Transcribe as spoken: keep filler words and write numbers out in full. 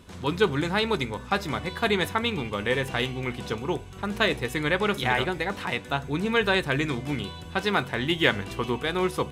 먼저 물린 하이머딩거. 하지만 헤카림의 삼인궁과 렐의 사인궁을 기점으로 한타에 대승을 해버렸습니다. 야, 이건 내가 다 했다. 온 힘을 다해 달리는 우궁이. 하지만 달리기 하면 저도 빼놓을 수 없죠.